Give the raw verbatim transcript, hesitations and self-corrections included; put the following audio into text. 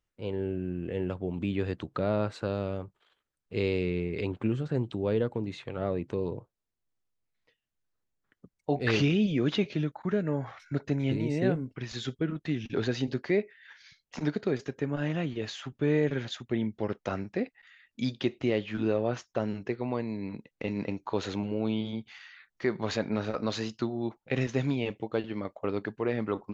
en, en los bombillos de tu casa, eh, e incluso hasta en tu aire acondicionado y todo. Ok, Eh, oye, qué locura, no, no tenía sí, ni idea, sí, me parece súper útil. O sea, siento que, siento que todo este tema de la I A es súper, súper importante y que te ayuda bastante como en, en, en cosas muy, que, o sea, no, sé no sé si tú eres de mi época, yo me acuerdo que, por ejemplo,